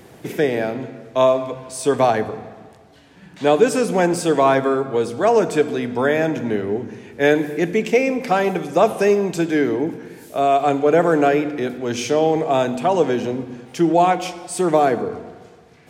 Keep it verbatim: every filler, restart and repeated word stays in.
fan of Survivor. Now, this is when Survivor was relatively brand new, and it became kind of the thing to do uh, on whatever night it was shown on television to watch Survivor.